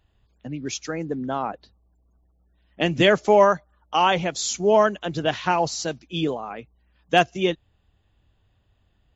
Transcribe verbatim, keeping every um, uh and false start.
and he restrained them not. And therefore I have sworn unto the house of Eli that the